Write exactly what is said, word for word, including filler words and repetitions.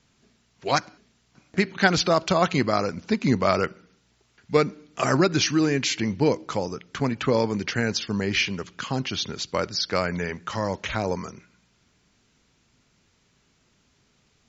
What? People kind of stopped talking about it and thinking about it. But I read this really interesting book called twenty twelve and the Transformation of Consciousness by this guy named Carl Kalaman.